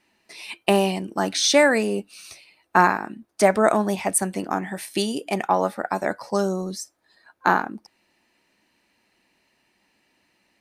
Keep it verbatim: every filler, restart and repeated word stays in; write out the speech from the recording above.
And like Sherry, um, Deborah only had something on her feet, and all of her other clothes um,